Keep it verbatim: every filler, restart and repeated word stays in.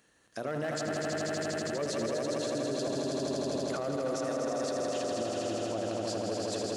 At our next meeting, it was unanimously resolved that condos and hospitals should not be required to